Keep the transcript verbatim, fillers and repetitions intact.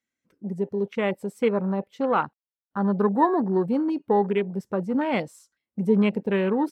где получается северная пчела, а на другом углу винный погреб господина С, где некоторые русские